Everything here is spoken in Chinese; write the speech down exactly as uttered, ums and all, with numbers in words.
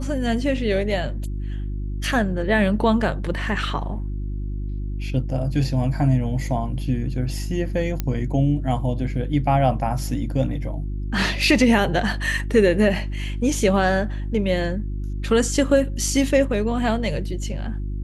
现在确实有一点看的让人观感不太好。是的，就喜欢看那种爽剧，就是熹妃回宫，然后就是一巴掌打死一个那种。是这样的，对对对，你喜欢里面除了熹妃熹妃回宫还有哪个剧情啊？